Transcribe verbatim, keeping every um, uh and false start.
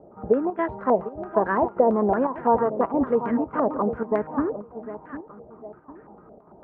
Weniger Stress. Bereit, deine Neujahrsvorsätze endlich in die Tat umzusetzen?